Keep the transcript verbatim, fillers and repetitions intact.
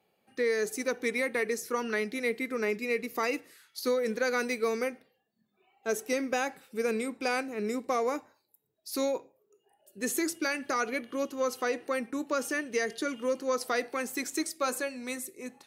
uh, see the period that is from nineteen eighty to nineteen eighty-five. So Indira Gandhi government has came back with a new plan and new power. So the sixth plan target growth was five point two percent. The actual growth was five point six six percent, means it